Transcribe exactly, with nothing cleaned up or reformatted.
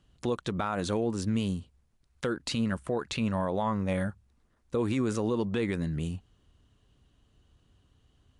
looked about as old as me, thirteen or fourteen or along there, though he was a little bigger than me.